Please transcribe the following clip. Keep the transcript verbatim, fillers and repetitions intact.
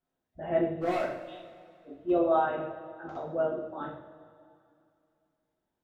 The head is large, the gialli uh, well defined.